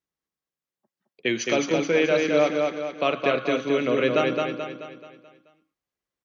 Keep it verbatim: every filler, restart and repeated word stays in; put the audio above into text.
Euskal Konfederazioak parte hartu zuen horretan?